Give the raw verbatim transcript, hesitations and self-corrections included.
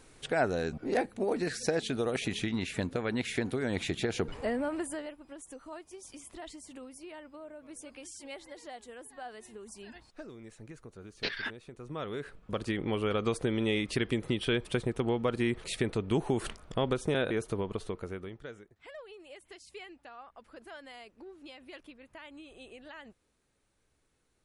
Szkoda. Jak młodzież chce, czy dorośli, czy inni świętować, niech świętują, niech się cieszą. Mamy zamiar po prostu chodzić i straszyć ludzi, albo robić jakieś śmieszne rzeczy, rozbawiać ludzi. Halloween jest angielską tradycją obchodzenia święta zmarłych. Bardziej może radosny, mniej cierpiętniczy. Wcześniej to było bardziej święto duchów, a obecnie jest to po prostu okazja do imprezy. Halloween jest to święto obchodzone głównie w Wielkiej Brytanii i Irlandii.